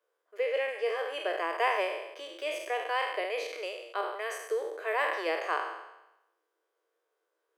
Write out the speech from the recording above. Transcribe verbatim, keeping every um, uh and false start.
विवरण यह भी बताता है कि किस प्रकार कनिष्क ने अपना स्तूप खड़ा किया था।